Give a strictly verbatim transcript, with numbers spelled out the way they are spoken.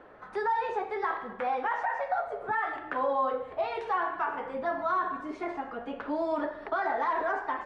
Tu donnes jeter la poubelle, va chercher ton petit bras à l'école. Et tu as pas fait tes devoirs, puis tu cherches à côté cours. Oh là là, range ta